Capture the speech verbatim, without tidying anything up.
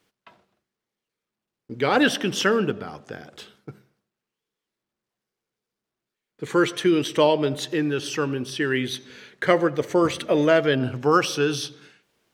God is concerned about that. The first two installments in this sermon series covered the first eleven verses